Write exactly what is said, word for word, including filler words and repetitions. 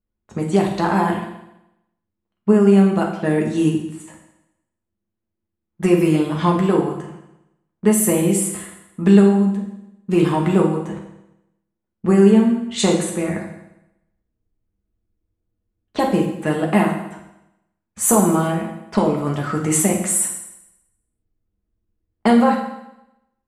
Mitt hjärta är. William Butler Yeats. Det vill ha blod. Det sägs blod vill ha blod. William Shakespeare. Kapitel ett. Sommar tolvhundrasjuttiosex. En vacker